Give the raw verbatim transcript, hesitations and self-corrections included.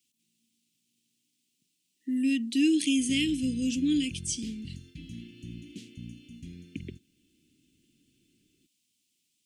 Le deux réserve rejoint l'active.